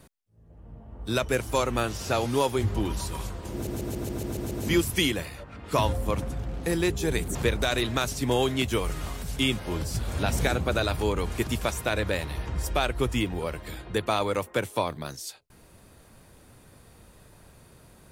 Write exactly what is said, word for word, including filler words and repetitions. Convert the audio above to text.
La performance ha un nuovo impulso. Più stile, comfort e leggerezza per dare il massimo ogni giorno. Impulse, la scarpa da lavoro che ti fa stare bene. Sparco Teamwork, the power of performance.